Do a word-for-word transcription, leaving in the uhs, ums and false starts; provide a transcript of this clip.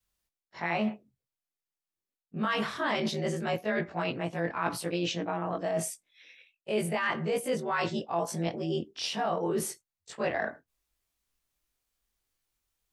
Okay. My hunch, and this is my third point, my third observation about all of this, is that this is why he ultimately chose Twitter.